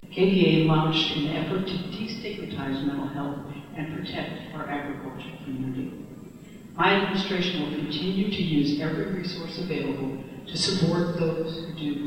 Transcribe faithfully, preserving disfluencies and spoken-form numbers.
K D A launched an effort to destigmatize mental health and protect our agricultural community. My administration will continue to use every resource available to support those who do